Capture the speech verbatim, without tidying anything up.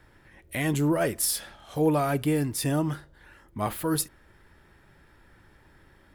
Andrew writes, hola again, Tim. My first